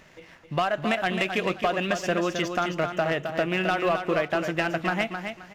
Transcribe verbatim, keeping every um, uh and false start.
भारत में अंडे के उत्पादन में सर्वोच्च स्थान रखता है। तो तमिलनाडु आपको राइट आंसर ध्यान रखना है।